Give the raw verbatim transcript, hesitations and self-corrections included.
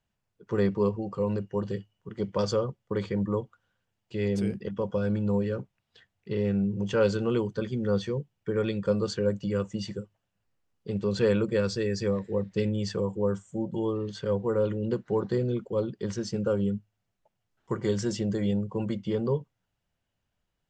por ahí puedes buscar un deporte, porque pasa, por ejemplo, que mm, Sí. el papá de mi novia en- muchas veces no le gusta el gimnasio, pero le encanta hacer actividad física. Entonces él lo que hace es se va a jugar tenis, se va a jugar fútbol, se va a jugar algún deporte en el cual él se sienta bien, porque él se siente bien compitiendo